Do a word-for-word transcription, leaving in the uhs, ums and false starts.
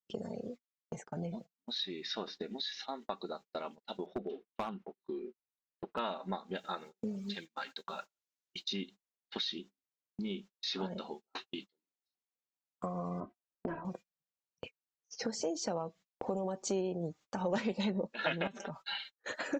けないですかね。もし、そうですね、もしさんぱくだったら、もう多分ほぼバンコクとか、まあ、あの、うん、チェンマイとか、一都市に絞った方がいいと思います。はい、ああ、なるほど。初心者はこの街に行った方がいいのありますか？